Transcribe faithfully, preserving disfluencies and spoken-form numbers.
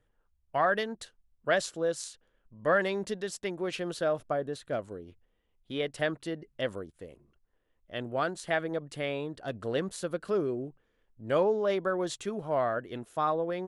Ardent, restless, burning to distinguish himself by discovery, he attempted everything, and once having obtained a glimpse of a clue, no labor was too hard in following